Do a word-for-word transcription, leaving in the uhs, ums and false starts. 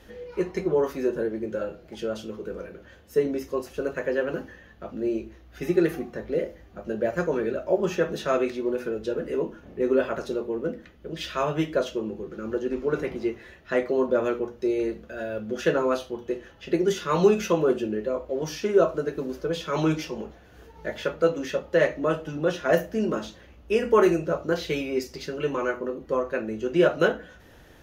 এর থেকে বড় ফিজিওথেরাপি কিন্তু আর কিছু আসলে হতে পারে না। সেই মিসকনসেপশনে থাকা যাবে না। আপনি ফিজিক্যালি ফিট থাকলে আপনার ব্যথা কমে গেলে অবশ্যই আপনি স্বাভাবিক জীবনে ফেরত যাবেন এবং রেগুলার হাঁটাচলা করবেন এবং স্বাভাবিক কাজকর্ম করবেন। আমরা যদি বলে থাকি যে হাই কমোড ব্যবহার করতে, বসে নামাজ পড়তে, সেটা কিন্তু সাময়িক সময়ের জন্য। এটা অবশ্যই আপনাদেরকে বুঝতে হবে সাময়িক সময়, এক সপ্তাহ, দুই সপ্তাহ, এক মাস, দুই মাস, হায়েস্ট তিন মাস। এরপরে কিন্তু আপনার সেই রেস্ট্রিকশনগুলি মানার কোনো দরকার নেই যদি আপনার